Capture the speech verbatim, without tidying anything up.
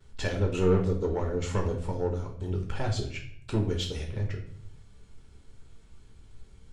Tad observed that the wires from it followed out into the passage through which they had entered.